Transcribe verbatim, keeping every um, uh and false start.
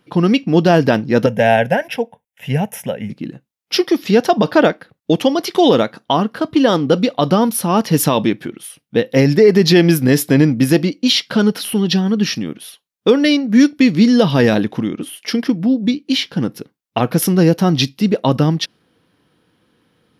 ekonomik modelden ya da değerden çok fiyatla ilgili. Çünkü fiyata bakarak otomatik olarak arka planda bir adam saat hesabı yapıyoruz ve elde edeceğimiz nesnenin bize bir iş kanıtı sunacağını düşünüyoruz. Örneğin büyük bir villa hayali kuruyoruz çünkü bu bir iş kanıtı. Arkasında yatan ciddi bir adam